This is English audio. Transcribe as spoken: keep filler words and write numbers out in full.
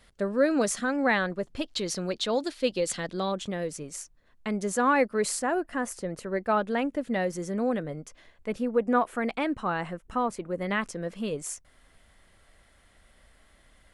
The room was hung round with pictures in which all the figures had large noses, and Desire grew so accustomed to regard length of nose as an ornament that he would not for an empire have parted with an atom of his.